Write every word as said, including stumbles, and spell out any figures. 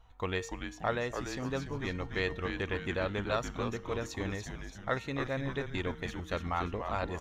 a la decisión del gobierno Petro de retirarle las condecoraciones al general en retiro Jesús Armando Arias